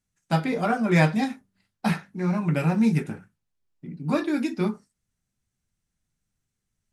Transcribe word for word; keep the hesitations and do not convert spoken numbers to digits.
Tapi orang ngelihatnya, ah ini orang beneran nih gitu. Gue juga gitu.